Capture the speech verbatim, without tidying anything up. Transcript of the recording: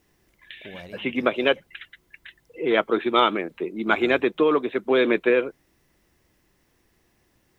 cuarenta. Así que imagínate, eh, aproximadamente, imagínate todo lo que se puede meter